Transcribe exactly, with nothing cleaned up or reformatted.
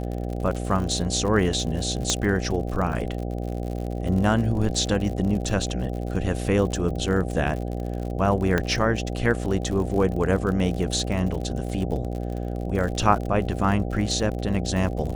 but from censoriousness and spiritual pride. And none who had studied the New Testament could have failed to observe that, while we are charged carefully to avoid whatever may give scandal to the feeble, we are taught by divine precept and example